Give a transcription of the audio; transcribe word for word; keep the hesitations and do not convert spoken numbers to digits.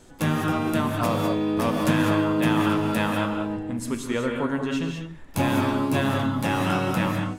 Down, down, up, up, down, down, up, down, up. And switch the other chord transition. Down, down, down, up, down, up.